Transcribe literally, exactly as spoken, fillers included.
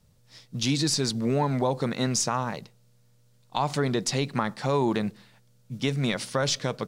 Jesus' warm welcome inside, offering to take my coat and give me a fresh cup of